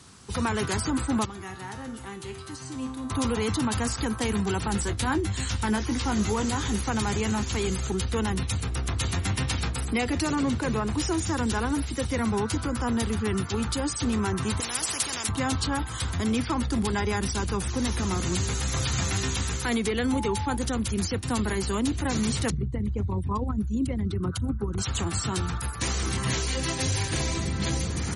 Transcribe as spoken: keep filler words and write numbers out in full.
Malagasy amin'ny fomba mangarara ny andraikitra sy ny tontolo rehetra mahakasika ny tahirom-bolam-panjakana anatin'ny fanombohana ny fanamariana ny faha-enipolo taonany. Niakatra nanomboka androany kosa ny saran-dalana ny fitateram-bahoaka eto Antananarivo renivohitra sy ny manodidina saika nampianatra ny fampitomboana ariary zato avokoa ny ankamaroany. Any ivelany moa dia ho fantatra amin'ny dimy septambra izao ny praiminisitra britanika vaovao andimby an'Andriamatoa Boris Johnson.